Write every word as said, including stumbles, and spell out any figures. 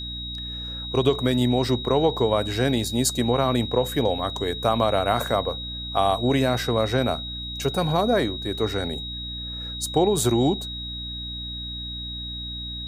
Rodokmeni môžu provokovať ženy s nízkym morálnym profilom, ako je Tamara, Rachab a Uriášova žena. Čo tam hľadajú tieto ženy? Spolu z Rút